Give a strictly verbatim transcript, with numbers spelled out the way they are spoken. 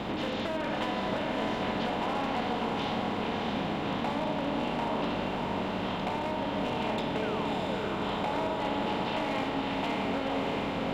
to serve as witness to our evolution. All that we are, all that we have been, all that we can and will